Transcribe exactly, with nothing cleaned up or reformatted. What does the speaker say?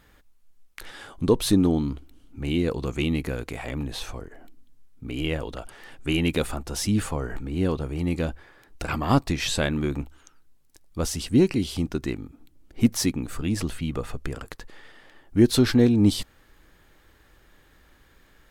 Und ob sie nun mehr oder weniger geheimnisvoll, mehr oder weniger fantasievoll, mehr oder weniger dramatisch sein mögen, was sich wirklich hinter dem hitzigen Frieselfieber verbirgt, wird so schnell nicht